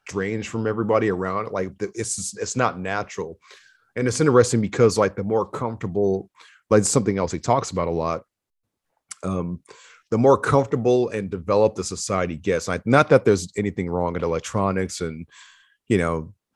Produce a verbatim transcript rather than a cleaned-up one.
strange from everybody around it. Like the, it's it's not natural. And it's interesting because like the more comfortable, like something else he talks about a lot, um, the more comfortable and developed the society gets. Like, not that there's anything wrong with electronics and, you know,